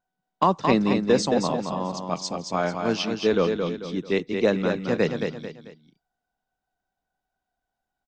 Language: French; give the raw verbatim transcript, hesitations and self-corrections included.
Entraîné dès son enfance par son père Roger Deslauriers, qui était également cavalier.